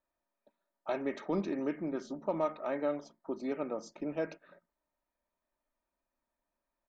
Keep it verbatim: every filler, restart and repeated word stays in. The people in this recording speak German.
Ein mit Hund inmitten des Supermarkteingangs posierender Skinhead